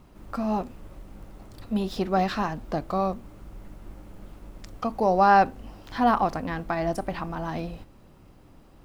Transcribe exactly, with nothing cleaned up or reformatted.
ก็มีคิดไว้ค่ะแต่ก็ก็กลัวว่าถ้าลาออกจากงานไปแล้วจะไปทำอะไร